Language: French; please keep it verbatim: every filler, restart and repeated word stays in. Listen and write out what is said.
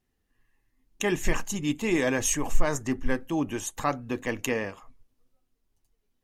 Quelle fertilité à la surface des plateaux de strates de calcaire!